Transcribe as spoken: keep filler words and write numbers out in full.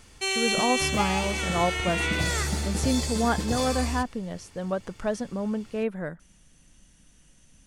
She was all smiles and all pleasantness, and seemed to want no other happiness than what the present moment gave her.